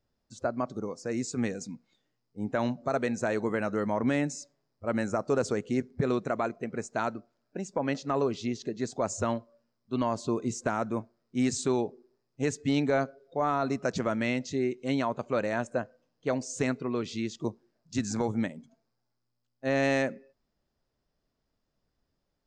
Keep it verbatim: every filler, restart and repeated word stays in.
do estado de Mato Grosso, é isso mesmo. Então, parabenizar aí o governador Mauro Mendes, parabenizar toda a sua equipe pelo trabalho que tem prestado, principalmente na logística de escoação do nosso estado. Isso respinga qualitativamente em Alta Floresta, que é um centro logístico de desenvolvimento. É...